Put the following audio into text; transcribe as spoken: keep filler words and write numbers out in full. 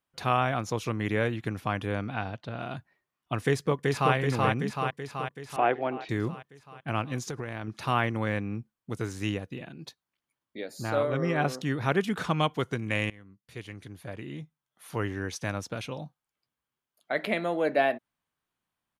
Ty on social media. You can find him at uh, on Facebook, Facebook, Facebook five one two, and on Instagram, Ty Nguyen with a Z at the end. Yes. Now, sir. Let me ask you, how did you come up with the name Pigeon Confetti for your stand-up special? I came up with that